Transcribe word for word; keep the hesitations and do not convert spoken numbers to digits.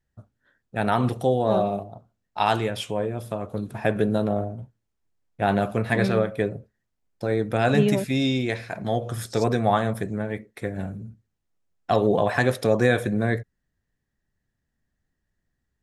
يعني عنده اه. قوة عالية شوية، فكنت بحب إن أنا يعني أكون حاجة شبه امم. كده. طيب هل أنت ايوه. في ح- موقف افتراضي معين في دماغك، آه، أو أو حاجة افتراضية في دماغك